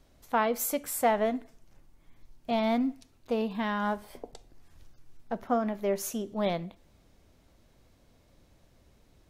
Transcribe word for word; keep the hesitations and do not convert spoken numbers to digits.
five, six, seven, and they have a pawn of their seat wind.